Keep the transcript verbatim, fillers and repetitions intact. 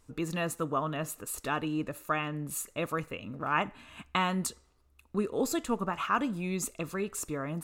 business, the wellness, the study, the friends, everything, right? And we also talk about how to use every experience